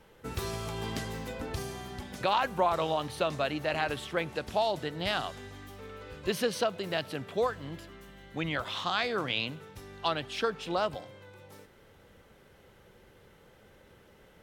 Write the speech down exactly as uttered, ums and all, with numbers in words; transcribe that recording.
God brought along somebody that had a strength that Paul didn't have. This is something that's important when you're hiring on a church level.